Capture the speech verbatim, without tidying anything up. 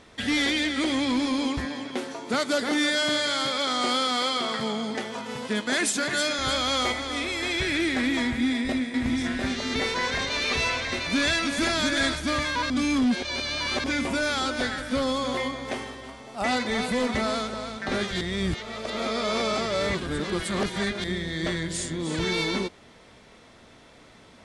Γίνουν τα δάκρυα μου και μέσα να πνίγει. Δεν θα δεχθώ, δεν θα δεχθώ άλλη φορά να γίνει το τσοφινί σου.